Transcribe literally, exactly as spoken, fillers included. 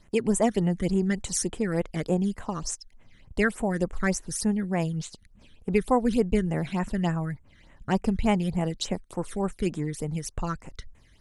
It was evident that he meant to secure it at any cost. Therefore, the price was soon arranged, and before we had been there half an hour, my companion had a check for four figures in his pocket.